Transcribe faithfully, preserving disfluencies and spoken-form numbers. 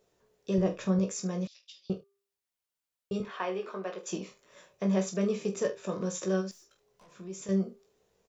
electronics manufacturing remain highly competitive and has benefited from a slurs of recent